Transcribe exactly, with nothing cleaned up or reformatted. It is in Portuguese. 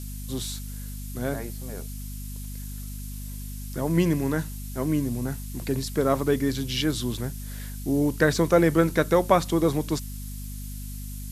né? É isso mesmo. É o mínimo, né? É o mínimo, né? O que a gente esperava da igreja de Jesus, né? O Terção tá lembrando que até o pastor das motocicletas